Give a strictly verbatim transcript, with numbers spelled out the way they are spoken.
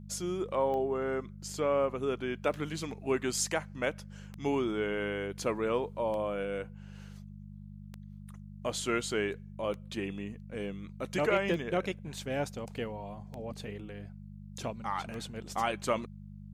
side, og øh, så, hvad hedder det, der blev ligesom rykket skakmat mod øh, Tyrell og, øh, og Cersei og Jaime. Øhm, og det nok, gør ikke egentlig, den, nok ikke den sværeste opgave at overtale øh, Tommen til noget som helst. Nej, Tom,